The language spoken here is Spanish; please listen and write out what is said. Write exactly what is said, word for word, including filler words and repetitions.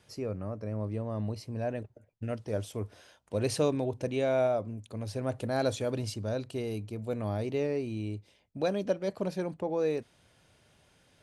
¿Sí o no? Tenemos biomas muy similares en cuanto al norte y al sur. Por eso me gustaría mm, conocer más que nada la ciudad principal, que, que es Buenos Aires, y bueno, y tal vez conocer un poco de